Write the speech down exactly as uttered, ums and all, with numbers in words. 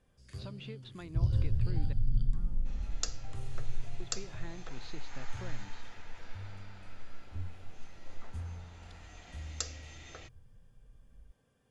Some ships may not get through. Always be at hand to assist their friends.